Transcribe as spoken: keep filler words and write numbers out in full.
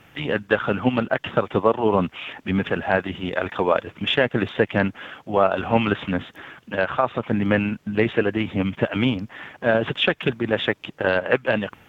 الدخل هم الأكثر تضررا بمثل هذه الكوارث. مشاكل السكن والهوملسنس خاصة لمن ليس لديهم تأمين ستشكل بلا شك عبئا